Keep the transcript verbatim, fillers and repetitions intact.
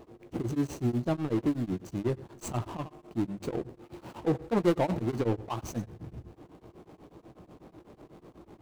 其實是因你的兒子撒克建造。哦，今日嘅講題叫做百姓。